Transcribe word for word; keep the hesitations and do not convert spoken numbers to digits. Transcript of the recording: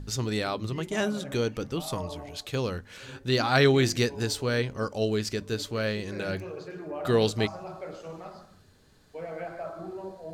some of the albums. I'm like, yeah, this is good, but those songs are just killer. The I Always Get This Way, or Always Get This Way, and uh, Girls Make...